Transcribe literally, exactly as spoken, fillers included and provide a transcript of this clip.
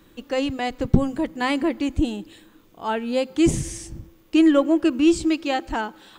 कई महत्वपूर्ण घटनाएं घटी थीं और ये किस किन लोगों के बीच में किया था